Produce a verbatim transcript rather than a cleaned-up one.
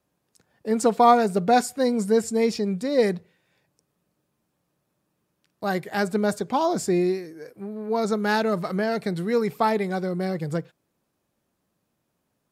insofar as the best things this nation did, like as domestic policy, was a matter of Americans really fighting other Americans. Like,